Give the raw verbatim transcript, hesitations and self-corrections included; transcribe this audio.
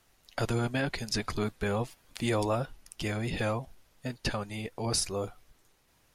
Other Americans include Bill Viola, Gary Hill, and Tony Oursler.